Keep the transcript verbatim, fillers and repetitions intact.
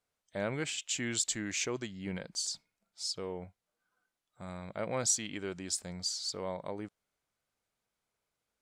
And I'm going to choose to show the units. So uh, I don't want to see either of these things, so I'll, I'll leave.